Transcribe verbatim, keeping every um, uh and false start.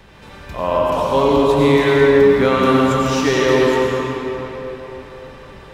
Uh, clothes here, guns, shells.